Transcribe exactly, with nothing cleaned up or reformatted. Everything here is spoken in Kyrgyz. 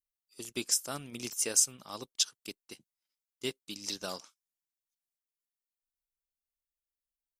Өзбекстан милициясын алып чыгып кетти, — деп билдирди ал.